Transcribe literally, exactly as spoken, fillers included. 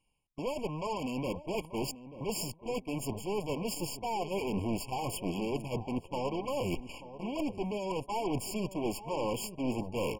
The other morning at breakfast, Missus Perkins observed that Mister Spider, in whose house we lived, had been called away, and wanted to know if I would see to his horse through the day.